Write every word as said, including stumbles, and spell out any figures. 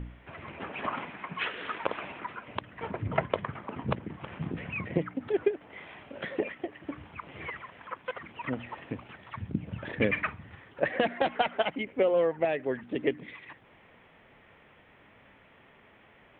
He fell over backwards, chicken.